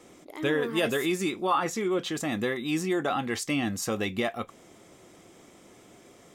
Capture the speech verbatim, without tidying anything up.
They're know, yeah, they're easy. Well, I see what you're saying. They're easier to understand, so they get a